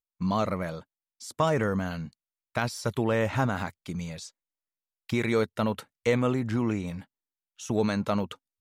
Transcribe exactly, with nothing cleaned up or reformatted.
Marvel, Spider-Man, tässä tulee hämähäkkimies. Kirjoittanut Emily Julien, suomentanut